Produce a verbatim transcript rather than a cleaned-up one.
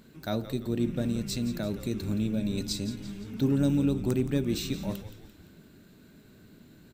কাউকে গরিব বানিয়েছেন, কাউকে ধনী বানিয়েছেন। তুলনামূলক গরিবরা বেশি অর্থ